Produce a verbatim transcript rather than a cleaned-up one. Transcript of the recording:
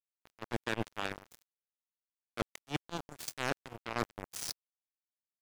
the Gentiles. The people who sat in darkness